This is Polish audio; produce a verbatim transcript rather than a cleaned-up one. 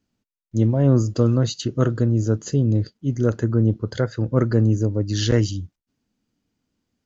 Nie mają zdolności organizacyjnych i dlatego nie potrafią organizować rzezi